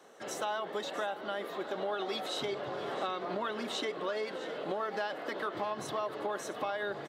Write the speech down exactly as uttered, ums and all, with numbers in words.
Style bushcraft knife with a more leaf-shaped, um, more leaf-shaped blade, more of that thicker palm swell, of course, the fire.